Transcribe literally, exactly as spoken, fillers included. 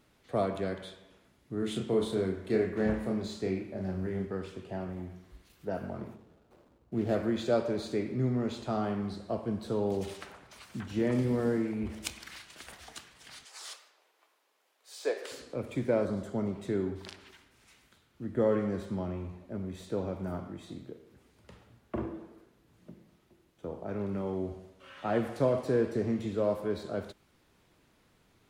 project, we were supposed to get a grant from the state and then reimburse the county that money. We have reached out to the state numerous times up until January sixth of two thousand twenty-two regarding this money, and we still have not received it. So I don't know. I've talked to, to Hinchy's office. I've